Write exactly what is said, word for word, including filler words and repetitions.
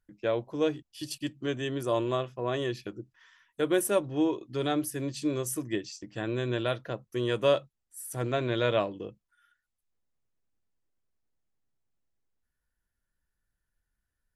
Ya okula hiç gitmediğimiz anlar falan yaşadık. Ya mesela bu dönem senin için nasıl geçti? Kendine neler kattın ya da senden neler aldı?